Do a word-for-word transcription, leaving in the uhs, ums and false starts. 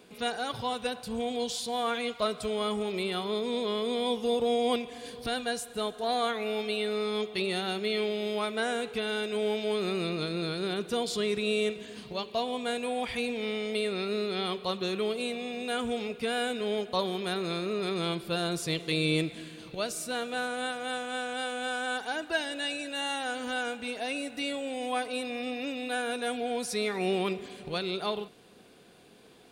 فأخذتهم الصاعقة وهم ينظرون فما استطاعوا من قيام وما كانوا منتصرين وقوم نوح من قبل إنهم كانوا قوما فاسقين والسماء بنيناها بأيد وإنا لموسعون والأرض